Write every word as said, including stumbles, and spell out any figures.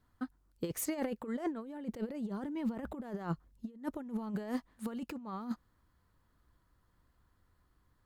X ray அறைக்குள்ள நோயாளி தவிர யாருமே வரக்கூடாதா? என்ன பண்ணுவாங்க? வலிக்குமா?